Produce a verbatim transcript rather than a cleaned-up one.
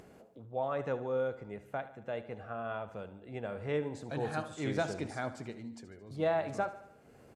why they work and the effect that they can have, and you know, hearing some court substitutions. He was asking how to get into it, wasn't he? Yeah, exactly.